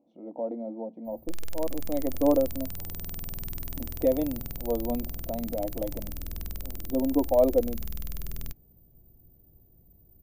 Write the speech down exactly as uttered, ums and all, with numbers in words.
recording I was watching office, और उसमें एक एपिसोड है उसमें Kevin was once trying to act like an, जब उनको कॉल करनी